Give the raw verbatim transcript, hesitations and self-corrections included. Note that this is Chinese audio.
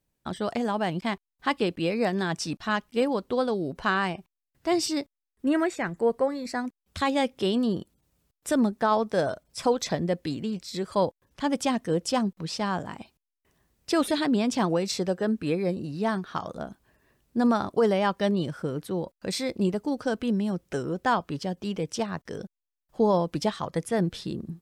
啊，说哎，老板你看他给别人啊几趴，给我多了五趴哎，但是你有没有想过供应商他要给你这么高的抽成的比例之后，他的价格降不下来，就算他勉强维持的跟别人一样好了，那么为了要跟你合作，可是你的顾客并没有得到比较低的价格或比较好的赠品，